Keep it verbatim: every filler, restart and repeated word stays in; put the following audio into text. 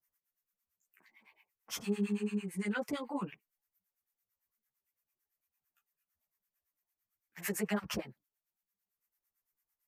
כי זה לא תרגול. וזה גם כן.